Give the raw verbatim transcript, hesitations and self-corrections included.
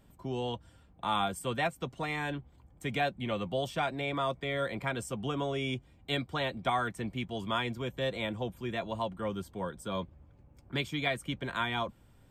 cool. Uh, so that's the plan, to get, you know, the Bullshot name out there and kind of subliminally implant darts in people's minds with it. And hopefully that will help grow the sport. So make sure you guys keep an eye out